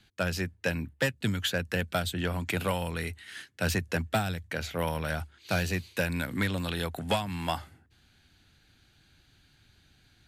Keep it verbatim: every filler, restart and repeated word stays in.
tai sitten pettymyksiä, että ei päässyt johonkin rooliin, tai sitten päällekkäisrooleja, tai sitten milloin oli joku vamma.